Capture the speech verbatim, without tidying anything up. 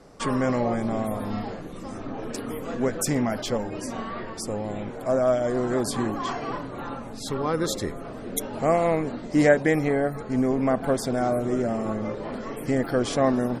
Instrumental in um, what team I chose, so um, I, I, it was huge. So why this team? Um, he had been here. He knew my personality. Um, he and Kurt Sherman